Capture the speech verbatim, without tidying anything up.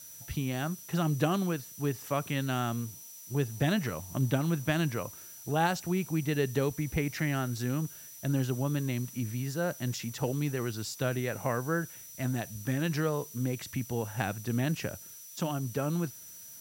p m because I'm done with with fucking um with Benadryl. I'm done with Benadryl. Last week we did a dopey Patreon Zoom, and there's a woman named Evisa, and she told me there was a study at Harvard and that Benadryl makes people have dementia. So I'm done with